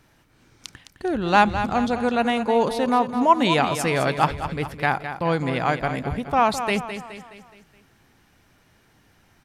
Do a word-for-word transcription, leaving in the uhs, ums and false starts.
Kyllä, on se kyllä niin kuin, siinä on monia asioita, mitkä toimii aika niin kuin hitaasti.